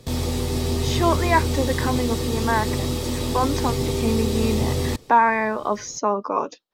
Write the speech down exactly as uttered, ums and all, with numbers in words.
Shortly after the coming of the Americans, Bontoc became a unit barrio of Sogod.